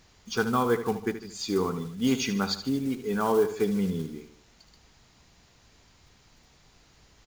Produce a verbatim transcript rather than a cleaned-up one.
diciannove competizioni, dieci maschili e nove femminili.